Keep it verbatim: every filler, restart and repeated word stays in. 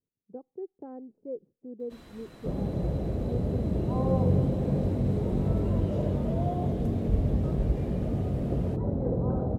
Doctor Tan said students need to have all